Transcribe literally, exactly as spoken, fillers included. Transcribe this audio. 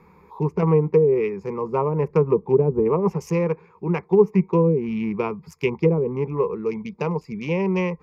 justamente se nos daban estas locuras de vamos a hacer un acústico y va, pues, quien quiera venir lo, lo invitamos y viene.